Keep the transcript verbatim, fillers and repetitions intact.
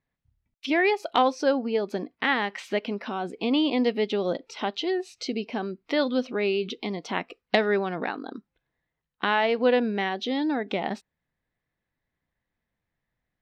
Furious also wields an axe that can cause any individual it touches to become filled with rage and attack everyone around them. I would imagine or guess